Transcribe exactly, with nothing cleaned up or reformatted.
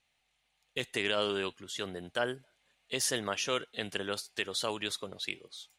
Este grado de oclusión dental es el mayor entre los pterosaurios conocidos.